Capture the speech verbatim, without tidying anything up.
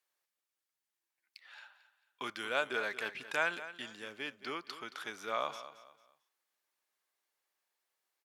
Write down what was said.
Au-delà de la capitale, il y avait d'autres trésors